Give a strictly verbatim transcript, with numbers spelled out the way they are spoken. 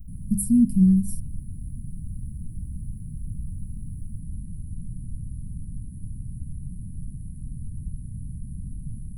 It's you, Cass.